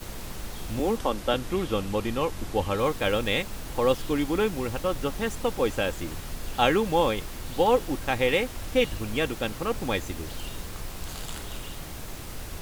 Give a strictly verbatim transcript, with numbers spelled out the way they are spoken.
মোৰ সন্তানটোৰ জন্মদিনৰ উপহাৰৰ কাৰণে খৰচ কৰিবলৈ মোৰ হাতত যথেষ্ট পইচা আছিল আৰু মই বৰ উৎসাহেৰে সেই ধুনীয়া দোকানখনত সোমাইছিলোঁ।